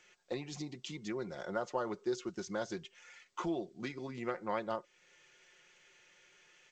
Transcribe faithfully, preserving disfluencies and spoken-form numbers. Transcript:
And you just need to keep doing that. And that's why with this, with this message, cool, legally you might, might not